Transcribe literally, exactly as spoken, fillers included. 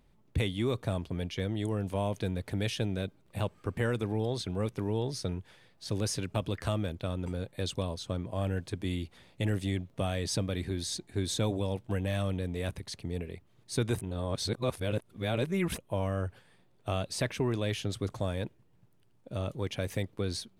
pay you a compliment, Jim. You were involved in the commission that helped prepare the rules and wrote the rules and solicited public comment on them as well. So I'm honored to be interviewed by somebody who's who's so well renowned in the ethics community. So the no, are uh, sexual relations with client, uh, which I think was